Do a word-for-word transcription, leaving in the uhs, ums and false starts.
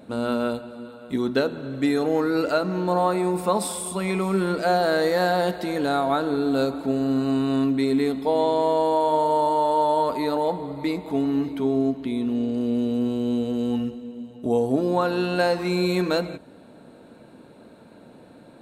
يدبر الأمر يفصل الآيات لعلكم بلقاء ربكم توقنون وهو الذي مد